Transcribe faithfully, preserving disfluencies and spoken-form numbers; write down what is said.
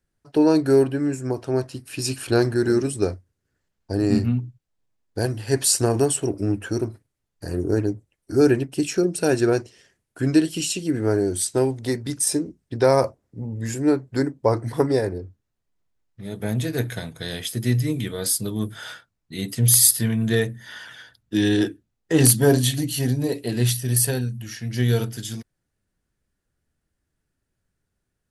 olan gördüğümüz matematik, fizik falan görüyoruz da Hı hani hı. ben hep sınavdan sonra unutuyorum. Yani öyle öğrenip geçiyorum sadece ben gündelik işçi gibiyim hani sınav ge- bitsin bir daha yüzüne dönüp bakmam yani. Ya bence de kanka, ya işte dediğin gibi aslında bu eğitim sisteminde e, ezbercilik yerine eleştirisel düşünce, yaratıcılık